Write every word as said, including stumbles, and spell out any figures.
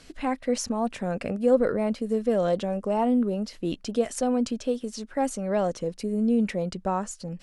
She packed her small trunk, and Gilbert ran to the village on glad and winged feet to get someone to take his depressing relative to the noon train to Boston.